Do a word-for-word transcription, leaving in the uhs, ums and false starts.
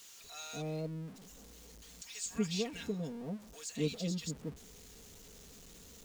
Um, his rationale was ages just...